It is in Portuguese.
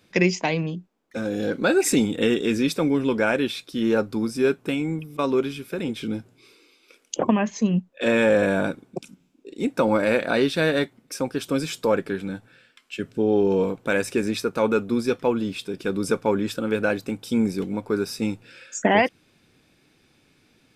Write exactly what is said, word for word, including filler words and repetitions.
acreditar em mim. É, mas assim, é- existem alguns lugares que a dúzia tem valores diferentes, né? Como assim? É, então, é- aí já é- são questões históricas, né? Tipo, parece que existe a tal da dúzia paulista, que a dúzia paulista, na verdade, tem quinze alguma coisa assim. Sério?